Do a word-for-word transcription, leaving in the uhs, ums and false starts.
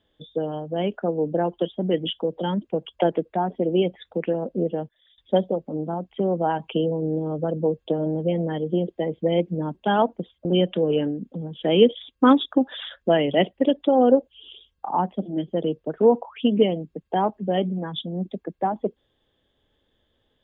uz veikalu, braukt ar sabiedrisko transportu. Tātad tās ir vietas, kur ir sastopami daudz cilvēki un varbūt nevienmēr ir iespējas veidināt telpas, lietojam sejas masku vai respiratoru. Atceramies arī par roku higiēnu, par telpu veidināšanu. Nu, tā, tas ir